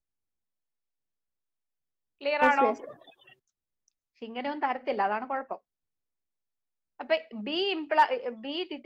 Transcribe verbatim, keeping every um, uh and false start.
Clear ആണോ? പക്ഷെ ഇങ്ങനെ ഒന്നും തരത്തില്ല, അതാണ് കുഴപ്പം. അപ്പൊ ബി ഇംപ്ലൈ ബി